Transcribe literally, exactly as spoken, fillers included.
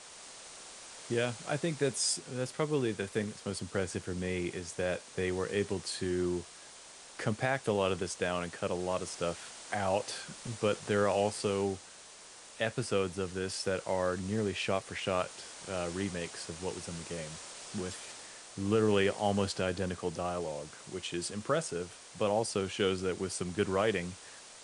Yeah, I think that's that's probably the thing that's most impressive for me is that they were able to compact a lot of this down and cut a lot of stuff out, but there are also episodes of this that are nearly shot for shot uh, remakes of what was in the game with literally almost identical dialogue, which is impressive, but also shows that with some good writing